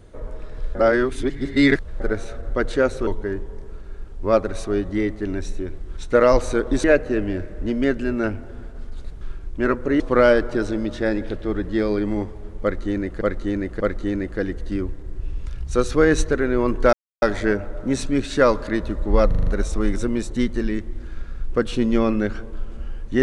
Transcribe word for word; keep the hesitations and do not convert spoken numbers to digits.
Даю свидетельство подчас в адрес своей деятельности. Старался изъятиями немедленно мероприятия исправить те замечания, которые делал ему партийный, партийный, партийный коллектив. Со своей стороны он также не смягчал критику в адрес своих заместителей, подчиненных.